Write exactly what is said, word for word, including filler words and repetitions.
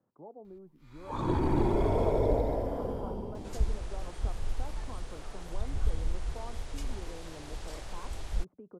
Global News Europe. U S President Donald Trump's press conference on Wednesday in response to the Iranian missile attack. We speak with